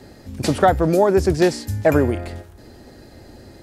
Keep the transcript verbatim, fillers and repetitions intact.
And subscribe for more. This exists every week.